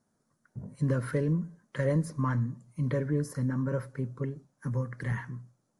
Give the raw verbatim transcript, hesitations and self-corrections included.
In the film, Terrence Mann interviews a number of people about Graham.